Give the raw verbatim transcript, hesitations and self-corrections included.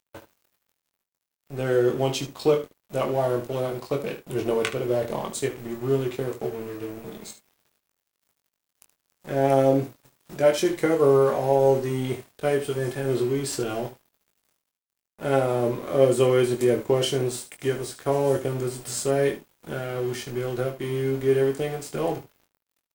there, once you clip that wire and pull it out and clip it, there's no way to put it back on. So you have to be really careful when you're doing these. Um, that should cover all the types of antennas we sell. Um, as always, if you have questions, give us a call or come visit the site. Uh, we should be able to help you get everything installed.